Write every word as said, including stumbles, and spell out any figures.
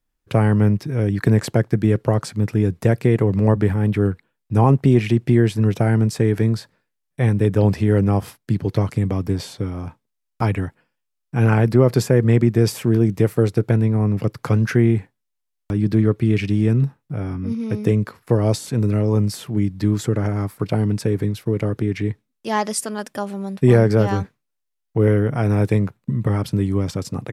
retirement, uh, you can expect to be approximately a decade or more behind your non-PhD peers in retirement savings, and they don't hear enough people talking about this uh, either. And I do have to say, maybe this really differs depending on what country you do your PhD in. Um, mm-hmm. I think for us in the Netherlands, we do sort of have retirement savings for with our PhD. Yeah, the standard government one. Yeah, exactly. Yeah. Where, and I think perhaps in the U S that's not the